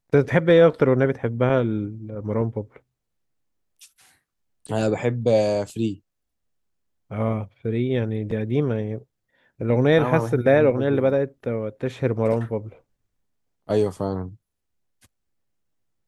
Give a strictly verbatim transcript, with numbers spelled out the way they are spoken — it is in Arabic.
انت بتحب ايه اكتر اغنيه بتحبها لمروان بابلو؟ انا بحب فري. اه فري يعني دي قديمه يعني. الاغنيه اللي اه، ما حاسس بحب اللي هي فري الاغنيه اللي برضه. بدات تشهر مروان بابلو. ايوه فعلا.